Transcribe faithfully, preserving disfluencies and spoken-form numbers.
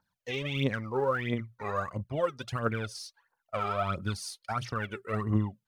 Amy and Rory are aboard the TARDIS, uh, this asteroid uh, who